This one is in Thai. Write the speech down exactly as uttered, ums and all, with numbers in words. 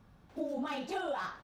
กูไม่เชื่อ